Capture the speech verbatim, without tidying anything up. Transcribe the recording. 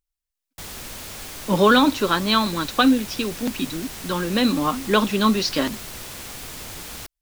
Roland tuera néanmoins trois muletiers au Pompidou dans le même mois lors d'une embuscade.